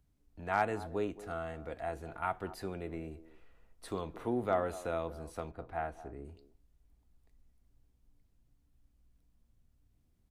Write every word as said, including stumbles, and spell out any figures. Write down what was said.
not as wait time, but as an opportunity to improve ourselves in some capacity.